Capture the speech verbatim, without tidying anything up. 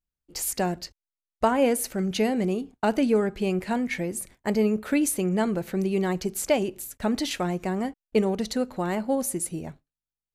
Stud. Buyers from Germany, other European countries, and an increasing number from the United States come to Schweiganger in order to acquire horses here.